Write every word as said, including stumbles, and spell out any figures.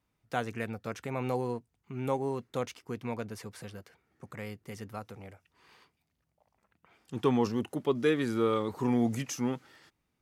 тази гледна точка. Има много, много точки, които могат да се обсъждат покрай тези два турнира. И то може би от Купа Дейвис, да, хронологично